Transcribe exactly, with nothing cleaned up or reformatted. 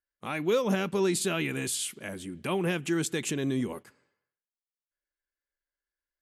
I will happily sell you this, as you don't have jurisdiction in New York.